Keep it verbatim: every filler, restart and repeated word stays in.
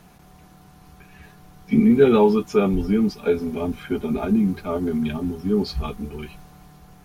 Die Niederlausitzer Museumseisenbahn führt an einigen Tagen im Jahr Museumsfahrten durch.